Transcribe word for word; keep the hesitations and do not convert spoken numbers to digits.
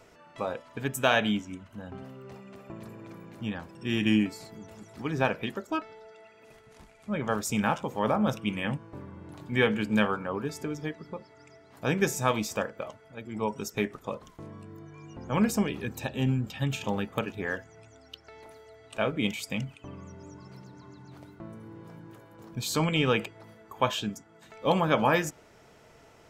But if it's that easy, then, you know, it is. What is that, a paperclip? I don't think I've ever seen that before. That must be new. Maybe I've just never noticed it was a paperclip. I think this is how we start, though. I think we go up this paperclip. I wonder if somebody int intentionally put it here. That would be interesting. There's so many, like, questions. Oh my god, why is...